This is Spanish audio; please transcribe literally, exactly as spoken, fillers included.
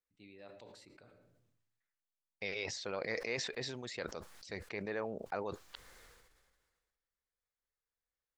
actividad tóxica. Eso, lo- e- eso, eso es muy cierto. Se genera un- algo